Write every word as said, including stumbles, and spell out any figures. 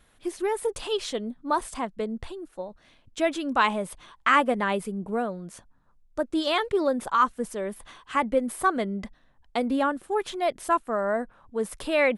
His recitation must have been painful, judging by his agonizing groans. But the ambulance officers had been summoned, and the unfortunate sufferer was carried